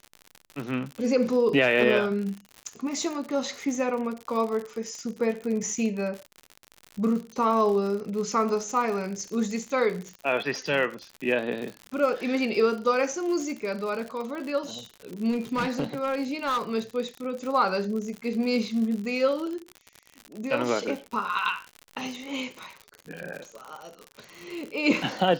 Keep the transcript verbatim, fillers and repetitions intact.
Uhum. Por exemplo, yeah, yeah, yeah. Um, como é que se chama aqueles que fizeram uma cover que foi super conhecida, brutal, do Sound of Silence? Os Disturbed. Ah, os Disturbed. Yeah, yeah, yeah. Pronto, imagina, eu adoro essa música, adoro a cover deles, uhum. muito mais do que a original, mas depois, por outro lado, as músicas mesmo dele, deles, epá, às vezes, epá, é um bocado pesado. E,